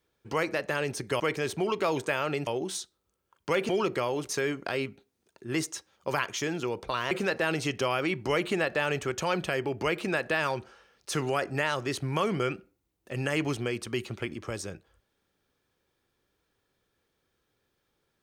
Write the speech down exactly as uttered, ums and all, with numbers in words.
break that down into goals, breaking those smaller goals down into goals, breaking smaller goals to a list of actions or a plan, breaking that down into your diary, breaking that down into a timetable, breaking that down to right now, this moment enables me to be completely present.